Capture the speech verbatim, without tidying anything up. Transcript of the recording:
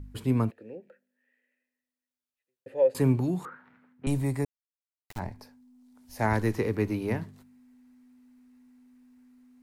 ist niemand genug. Aus dem Buch Ewige Zeit, Saadet Ebediyye.